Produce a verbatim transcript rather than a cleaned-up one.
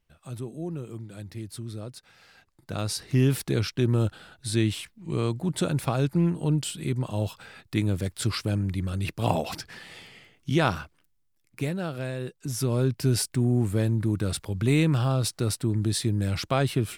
also ohne irgendeinen T-Zusatz. Das hilft der Stimme, sich äh, gut zu entfalten und eben auch Dinge wegzuschwemmen, die man nicht braucht. Ja, generell solltest du, wenn du das Problem hast, dass du ein bisschen mehr Speichel,